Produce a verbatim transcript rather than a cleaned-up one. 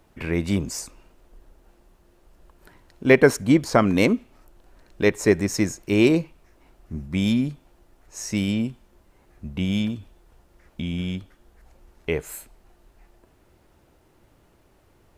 regimes. Let us give some name. Let us say this is A, B, C, D, E, F.